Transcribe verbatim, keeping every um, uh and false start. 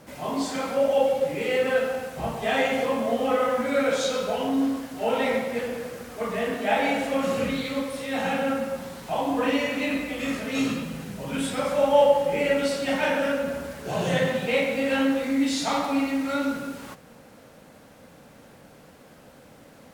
Han skal få oppleve at jeg formår å løse bånd og lenker, for den jeg får frigjort, sier Herren, han blir virkelig fri. Og du skal få oppleve, sier Herren, at jeg legger en ny sang i din munn.